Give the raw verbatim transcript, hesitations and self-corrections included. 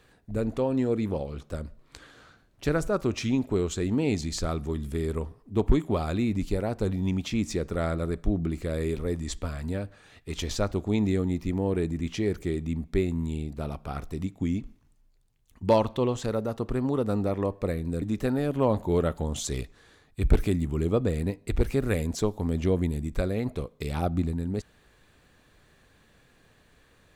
D'Antonio Rivolta. C'era stato cinque o sei mesi, salvo il vero, dopo i quali, dichiarata l'inimicizia tra la Repubblica e il re di Spagna, e cessato quindi ogni timore di ricerche e di impegni dalla parte di qui, Bortolo s'era dato premura d'andarlo a prendere, di tenerlo ancora con sé, e perché gli voleva bene, e perché Renzo, come giovine di talento e abile nel mestiere,